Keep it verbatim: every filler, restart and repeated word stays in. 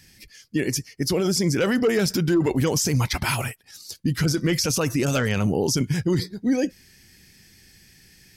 you know, it's, it's one of those things that everybody has to do, but we don't say much about it because it makes us like the other animals. And we, we like,